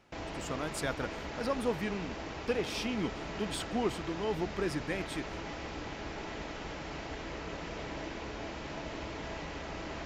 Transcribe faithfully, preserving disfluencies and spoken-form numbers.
institucional, etcétera. Mas vamos ouvir um trechinho do discurso do novo presidente.